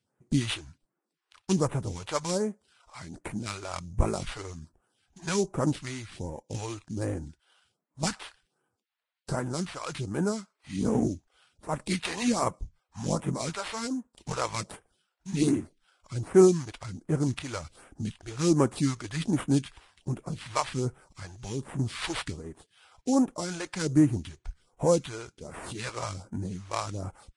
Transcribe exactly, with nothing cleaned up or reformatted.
Bierchen. Und was hat er heute dabei? Ein knaller Ballerfilm. No Country for Old Men. Was? Kein Land für alte Männer? Jo, was geht denn hier ab? Mord im Altersheim? Oder was? Nee, ein Film mit einem Irrenkiller, mit Mireille Mathieu Gedächtnisschnitt und als Waffe ein Bolzen-Schussgerät. Und ein lecker Bierchentipp. Heute das Sierra Nevada